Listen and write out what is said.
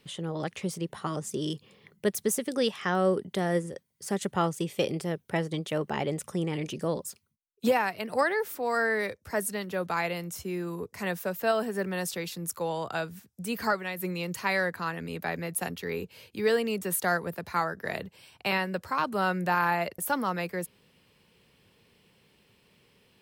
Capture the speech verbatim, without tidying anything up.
national electricity policy, but specifically, how does such a policy fit into President Joe Biden's clean energy goals? Yeah, in order for President Joe Biden to kind of fulfill his administration's goal of decarbonizing the entire economy by mid-century, you really need to start with the power grid. And the problem that some lawmakers